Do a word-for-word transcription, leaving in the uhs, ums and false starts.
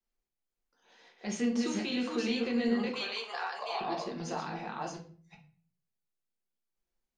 Es sind Zu zu viele viele Kolleginnen Fußgängerinnen und und Kollegen Kollegen anwesend im Saal, Herr Asen.